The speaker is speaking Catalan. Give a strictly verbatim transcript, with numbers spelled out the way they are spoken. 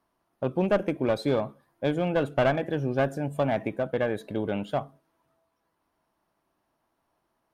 El punt d'articulació és un dels paràmetres usats en fonètica per a descriure un so.